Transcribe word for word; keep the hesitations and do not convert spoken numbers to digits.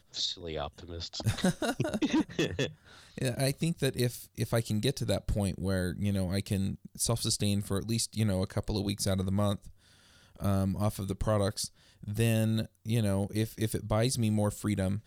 silly optimists. Yeah, I think that if if I can get to that point where, you know, I can self-sustain for at least, you know, a couple of weeks out of the month um, off of the products, then, you know, if, if it buys me more freedom